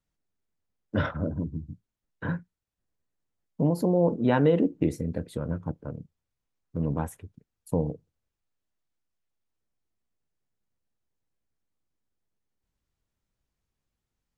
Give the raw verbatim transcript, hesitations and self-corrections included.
そもそも辞めるっていう選択肢はなかったの。そのバスケット。そう。